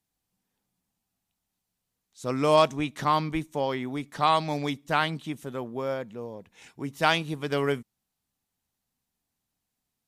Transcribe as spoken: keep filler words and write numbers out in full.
So, Lord, we come before you. We come and we thank you for the word, Lord. We thank you for the rev-